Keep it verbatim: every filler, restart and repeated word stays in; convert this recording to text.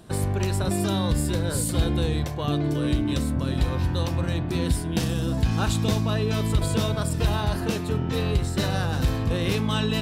Присосался с этой падлой, не споешь доброй песни. А что поется, все тоска, хоть убейся и молись.